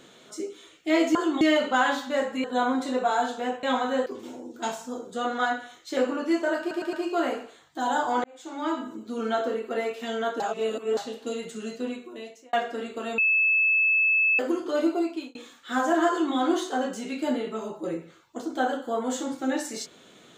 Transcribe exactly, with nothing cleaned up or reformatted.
এই যে বাঁশ বেত দিয়ে গ্রামাঞ্চলে বাঁশ বেত আমাদের গাছ জন্মায়, সেগুলো দিয়ে তারা কি করে, তারা অনেক সময় দোলনা তৈরি করে, খেলনা তৈরি, ঝুড়ি তৈরি করে, চেয়ার তৈরি করে, এগুলো তৈরি করে কি হাজার হাজার মানুষ তাদের জীবিকা নির্বাহ করে, অর্থাৎ তাদের কর্মসংস্থানের সৃষ্টি।